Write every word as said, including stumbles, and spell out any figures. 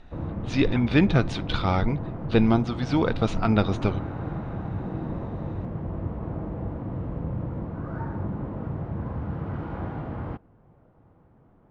sie im Winter zu tragen, wenn man sowieso etwas anderes darüber